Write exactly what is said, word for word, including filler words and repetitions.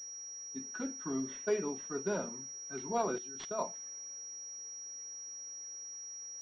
It could prove fatal for them as well as yourself.